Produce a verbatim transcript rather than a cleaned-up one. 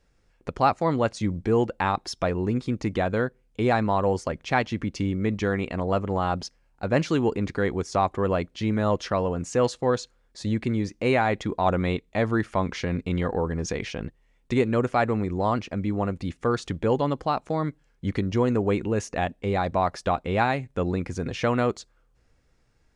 The platform lets you build apps by linking together A I models like ChatGPT, Midjourney, and Eleven Labs. Eventually will integrate with software like Gmail, Trello, and Salesforce, so you can use A I to automate every function in your organization. To get notified when we launch and be one of the first to build on the platform, you can join the waitlist at A I box dot A I. The link is in the show notes.